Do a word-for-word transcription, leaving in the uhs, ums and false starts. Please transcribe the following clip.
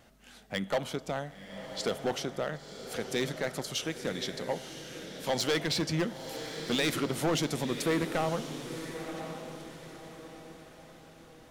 Henk Kamp zit daar, Stef Blok zit daar, Fred Teven kijkt wat verschrikt, ja die zit er ook. Frans Wekers zit hier, we leveren de voorzitter van de Tweede Kamer.